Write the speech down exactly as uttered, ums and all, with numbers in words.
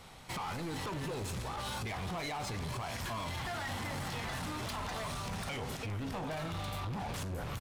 把那个冻豆腐啊，两块压成一块，嗯，这个是咸酥口味。哎呦，有的豆干很好吃的。